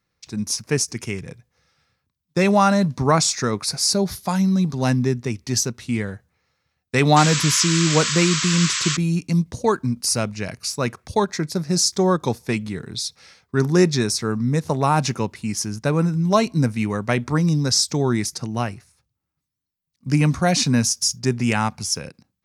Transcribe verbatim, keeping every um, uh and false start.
and sophisticated. They wanted brushstrokes so finely blended they disappear. They wanted to see what they deemed to be important subjects, like portraits of historical figures, religious or mythological pieces that would enlighten the viewer by bringing the stories to life. The Impressionists did the opposite.